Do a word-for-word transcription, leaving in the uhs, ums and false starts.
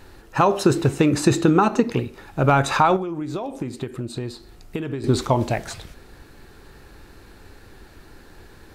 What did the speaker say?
helps us to think systematically about how we'll resolve these differences in a business context.